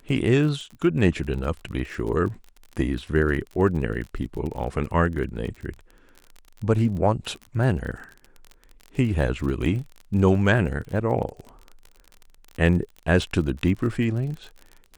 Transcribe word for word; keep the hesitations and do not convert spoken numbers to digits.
He is good-natured enough, to be sure. These very ordinary people often are good-natured. But he wants manner. He has really no manner at all. And as to the deeper feelings,